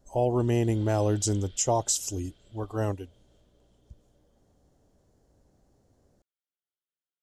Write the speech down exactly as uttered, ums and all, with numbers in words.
All remaining Mallards in the Chalk's fleet were grounded.